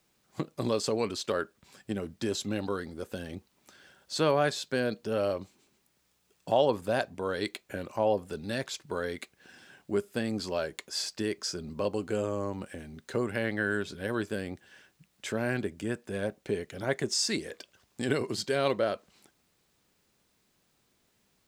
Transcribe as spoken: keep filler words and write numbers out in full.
unless I wanted to start, you know, dismembering the thing. So I spent uh, all of that break and all of the next break with things like sticks and bubble gum and coat hangers and everything, trying to get that pick. And I could see it. You know, it was down about